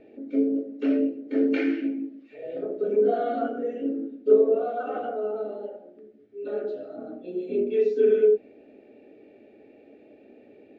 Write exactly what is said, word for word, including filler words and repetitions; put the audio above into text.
न जाने किस